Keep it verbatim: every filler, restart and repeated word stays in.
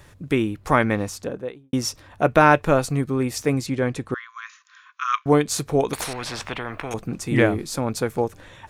be Prime Minister, that he's a bad person who believes things you don't agree with, uh, won't support the causes that are important to you, yeah. so on and so forth.